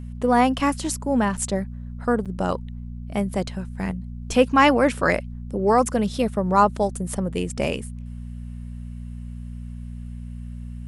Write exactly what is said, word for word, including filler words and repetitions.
The Lancaster schoolmaster heard of the boat and said to a friend, "Take my word for it, the world's going to hear from Rob Fulton some of these days."